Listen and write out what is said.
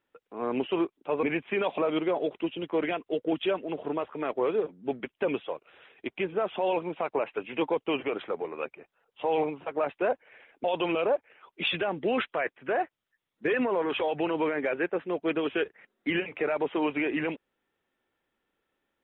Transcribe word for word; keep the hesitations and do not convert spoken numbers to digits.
Musul toza meditsina qilib yurgan o'qituvchini ko'rgan o'quvchi ham uni hurmat qilmay qo'yadi. Bu bitta misol. Ikkinchidan sog'liqni saqlashda juda katta o'zgarishlar bo'ladi aka. Sog'liqni saqlashda xodimlari ishidan bo'sh paytida bemalol o'sha obuna bo'lgan gazetasini o'qiydi, o'sha ilm kerak bo'lsa o'ziga ilm